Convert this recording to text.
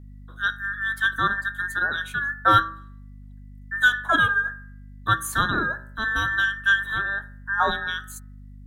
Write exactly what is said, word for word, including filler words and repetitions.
that you take that into consideration, but they put him on center, and then they gave him elements